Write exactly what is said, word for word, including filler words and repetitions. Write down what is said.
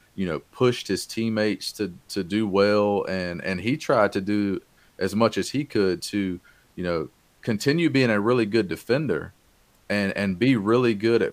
you know, pushed his teammates to to do well, and and he tried to do as much as he could to, you know, continue being a really good defender and and be really good at